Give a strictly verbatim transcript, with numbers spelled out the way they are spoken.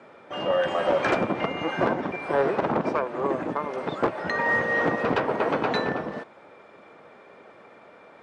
Sorry, my bad. Hey, it's like real in front of us.